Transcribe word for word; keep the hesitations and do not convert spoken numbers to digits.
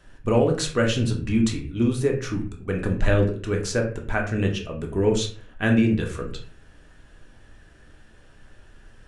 But all expressions of beauty lose their truth when compelled to accept the patronage of the gross and the indifferent.